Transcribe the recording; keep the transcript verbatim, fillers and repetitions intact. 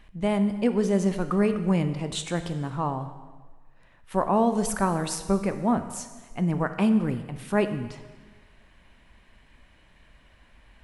Then it was as if a great wind had struck in the hall. For all the scholars spoke at once, and they were angry and frightened.